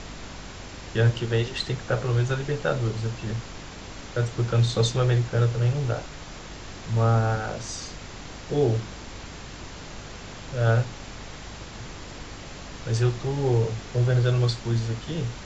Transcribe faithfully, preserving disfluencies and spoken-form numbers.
E ano que vem a gente tem que estar pelo menos a Libertadores aqui. Tá disputando só Sul-Americana também não dá. Mas, ou, é, mas eu tô organizando umas coisas aqui.